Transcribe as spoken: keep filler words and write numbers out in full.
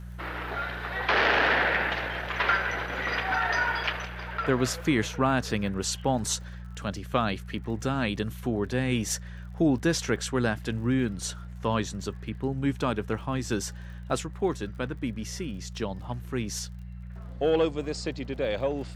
There was fierce rioting in response. twenty-five people died in four days. Whole districts were left in ruins. Thousands of people moved out of their houses, as reported by the B B C's John Humphreys. All over this city today, whole